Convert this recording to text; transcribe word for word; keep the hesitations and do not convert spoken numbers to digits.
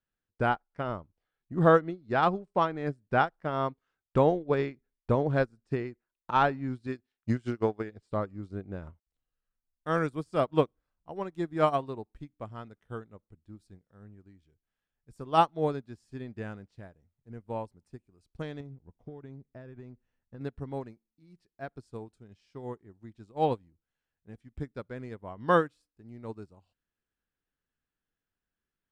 dot com. You heard me, yahoo finance dot com. Don't wait. Don't hesitate. I used it. You should go over and start using it now. Earners, what's up? Look, I want to give y'all a little peek behind the curtain of producing Earn Your Leisure. It's a lot more than just sitting down and chatting. It involves meticulous planning, recording, editing, and then promoting each episode to ensure it reaches all of you. And if you picked up any of our merch, then you know there's a